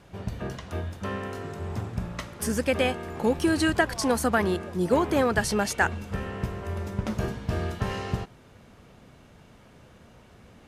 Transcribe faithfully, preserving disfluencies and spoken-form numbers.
続けて高級住宅地のそばにに号店を出しました。